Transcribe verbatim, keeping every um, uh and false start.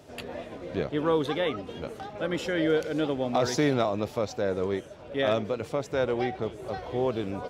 yeah. he rose again. Yeah. Let me show you another one. I've seen that on the first day of the week. Yeah. Um, but the first day of the week, according